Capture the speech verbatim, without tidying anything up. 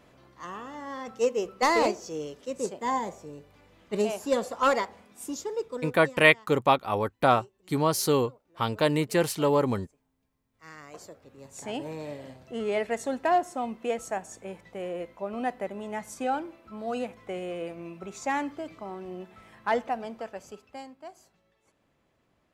Ah, qué detalle, ¿sí? qué detalle. Sí. Precioso. Ahora, si yo le coloco तांकां track करपाक आवडटा किंवा स हांकां नेचर्स लवर म्हणटा. Ah, eso quería saber. ¿Sí? Y el resultado son piezas este, con una terminación muy este, brillante, con altamente resistentes.